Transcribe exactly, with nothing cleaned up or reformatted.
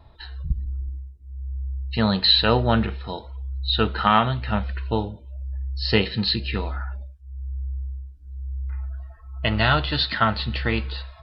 feeling so wonderful, so calm and comfortable, safe and secure. And now just concentrate